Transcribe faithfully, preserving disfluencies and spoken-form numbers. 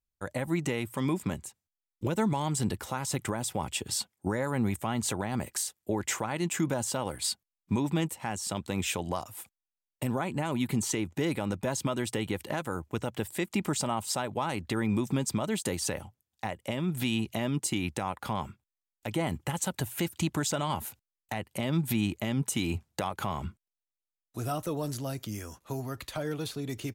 every day for movement. Whether mom's into classic dress watches, rare and refined ceramics, or tried and true bestsellers, Movement has something she'll love. And right now you can save big on the best Mother's Day gift ever with up to fifty percent off site-wide during Movement's Mother's Day sale at M V M T dot com. Again, that's up to fifty percent off at M V M T dot com. Without the ones like you, who work tirelessly to keep